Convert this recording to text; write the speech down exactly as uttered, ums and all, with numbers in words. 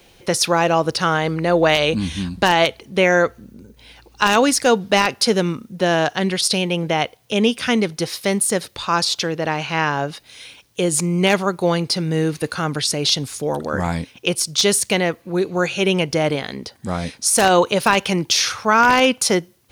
this right all the time. No way. Mm-hmm. But there, I always go back to the the understanding that any kind of defensive posture that I have is never going to move the conversation forward. Right. It's just going to, we're hitting a dead end. Right. So if I can try to